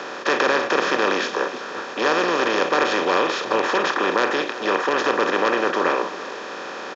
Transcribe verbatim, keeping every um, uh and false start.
té caràcter finalista i ha de nodrir a parts iguals el fons climàtic i el fons de patrimoni natural.